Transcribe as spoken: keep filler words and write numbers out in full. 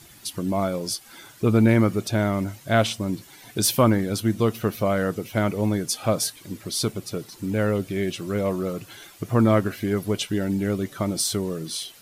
for miles, though the name of the town, Ashland, is funny, as we looked for fire but found only its husk and precipitate, narrow-gauge railroad, the pornography of which we are nearly connoisseurs.